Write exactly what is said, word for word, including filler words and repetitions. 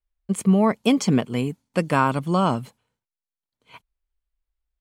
more intimately the God of love.